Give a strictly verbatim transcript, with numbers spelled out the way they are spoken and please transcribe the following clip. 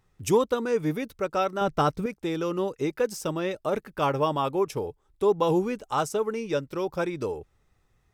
જો તમે વિવિધ પ્રકારના તાત્ત્વિક તેલોનો એક જ સમયે અર્ક કાઢવા માગો છો, તો બહુવિધ આસવણી યંત્રો ખરીદો.